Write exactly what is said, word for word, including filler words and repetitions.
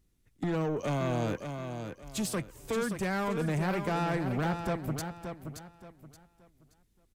You know, uh, uh, just like third just like down, third and they had a guy wrapped up.